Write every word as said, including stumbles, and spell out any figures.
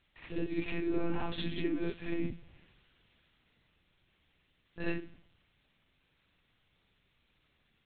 Then you can learn how to deal with pain. Then